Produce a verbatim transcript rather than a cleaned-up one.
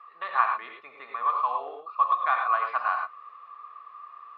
ได้อ่านบรีฟจริงๆไหมว่าเขาเขาต้องการอะไรขนาด